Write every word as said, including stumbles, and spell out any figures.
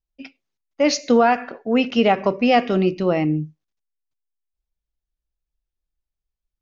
Testuak Wikira kopiatu nituen.